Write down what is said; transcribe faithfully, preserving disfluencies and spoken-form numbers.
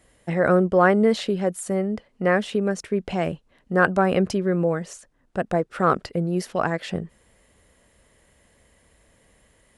By her own blindness she had sinned, now she must repay, not by empty remorse, but by prompt and useful action.